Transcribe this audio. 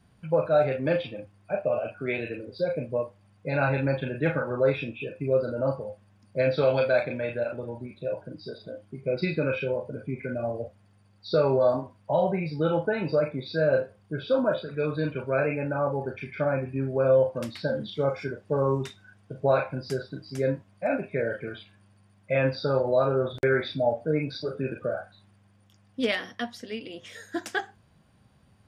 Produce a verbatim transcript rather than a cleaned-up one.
book I had mentioned him. I thought I'd created him in the second book, and I had mentioned a different relationship. He wasn't an uncle. And so I went back and made that little detail consistent because he's going to show up in a future novel. So um, all these little things, like you said, there's so much that goes into writing a novel that you're trying to do well, from sentence structure to prose to plot consistency and, and the characters. And so a lot of those very small things slip through the cracks. Yeah, absolutely.